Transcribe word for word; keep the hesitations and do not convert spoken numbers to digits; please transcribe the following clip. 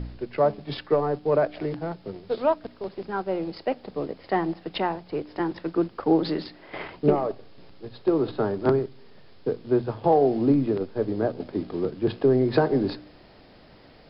to try to describe what actually happens. But Rock, of course, is now very respectable. It stands for charity, it stands for good causes. No, it, it's still the same. I mean, th there's a whole legion of heavy metal people that are just doing exactly this.